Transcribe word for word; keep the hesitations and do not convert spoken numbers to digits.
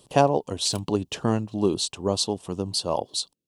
Cattle are simply turned loose to rustle for themselves.